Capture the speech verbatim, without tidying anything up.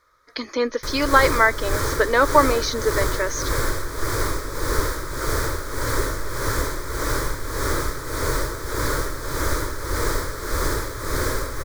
It contains a few light markings, but no formations of interest.